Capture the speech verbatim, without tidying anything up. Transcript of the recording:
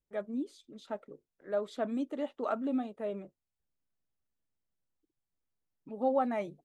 عجبنيش مش هاكله. لو شميت ريحته قبل ما يتعمل وهو ني